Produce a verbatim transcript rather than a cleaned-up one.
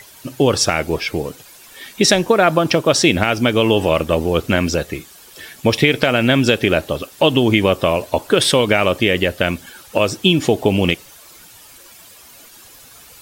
Országos volt. Hiszen korábban csak a színház meg a lovarda volt nemzeti. Most hirtelen nemzeti lett az adóhivatal, a közszolgálati egyetem, az infokommunikáció.